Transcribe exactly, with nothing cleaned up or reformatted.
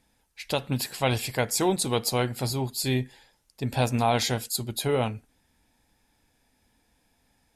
Statt mit Qualifikation zu überzeugen, versucht sie, den Personalchef zu betören.